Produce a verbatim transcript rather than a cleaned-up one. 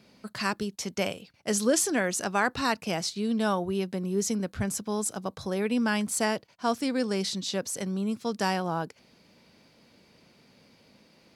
copy today. As listeners of our podcast, you know we have been using the principles of a polarity mindset, healthy relationships, and meaningful dialogue